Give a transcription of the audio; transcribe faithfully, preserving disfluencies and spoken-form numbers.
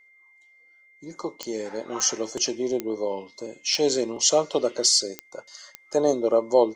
Il cocchiere non se lo fece dire due volte, scese in un salto da cassetta, tenendo ravvolti